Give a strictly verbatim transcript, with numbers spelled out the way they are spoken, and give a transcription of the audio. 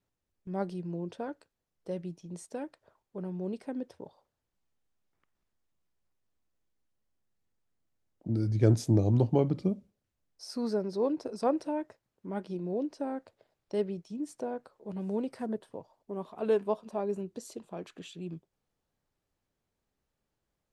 Maggie Montag, Debbie Dienstag oder Monika Mittwoch? Die ganzen Namen nochmal bitte. Susan Sonnt Sonntag, Maggie Montag, Debbie Dienstag oder Monika Mittwoch. Und auch alle Wochentage sind ein bisschen falsch geschrieben.